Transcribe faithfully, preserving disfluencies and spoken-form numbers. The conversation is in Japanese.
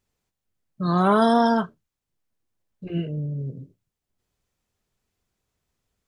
ああ、うん。